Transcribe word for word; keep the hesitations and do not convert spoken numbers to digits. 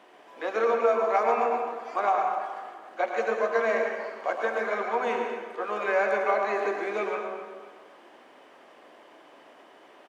నేదురుగంలో గ్రామము మన గట్కేతర పక్కనే పద్దెనిమిది ఎకరాల భూమి రెండు వందల యాభై ప్లాట్లు అయితే బీదలు